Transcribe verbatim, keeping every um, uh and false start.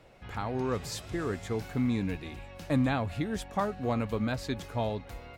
Power of Spiritual Community. And now here's part one of a message called